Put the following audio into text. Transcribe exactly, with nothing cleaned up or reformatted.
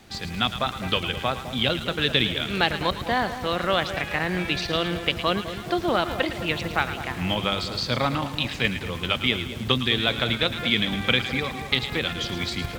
En napa, doble faz y alta peletería. Marmota, zorro, astracán, bisón, tejón, todo a precios de fábrica. Modas Serrano y Centro de la Piel, donde la calidad tiene un precio, esperan su visita.